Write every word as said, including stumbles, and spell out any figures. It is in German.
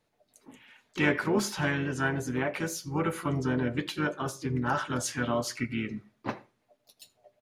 Der Großteil seines Werkes wurde von seiner Witwe aus dem Nachlass herausgegeben.